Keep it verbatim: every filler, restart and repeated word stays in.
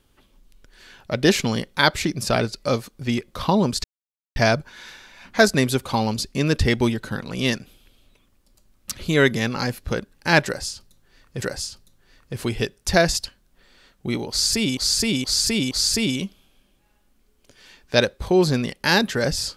Additionally, AppSheet inside of the Columns tab has names of columns in the table you're currently in. Here again, I've put address, address. If we hit test, we will see, see, see, see that it pulls in the address